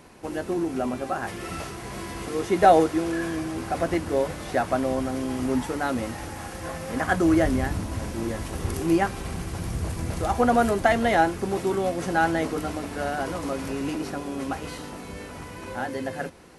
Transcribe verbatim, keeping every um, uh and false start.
Kung natulog lamang sa bahay. So si Daud, yung kapatid ko, siya pa noon ng bunso namin, eh, nakaduyan yan. Nakaduyan. Umiyak. So ako naman noong time na yan, tumutulong ako sa nanay ko na mag, uh, ano, maglinis ng mais. Ah, dahil nagharap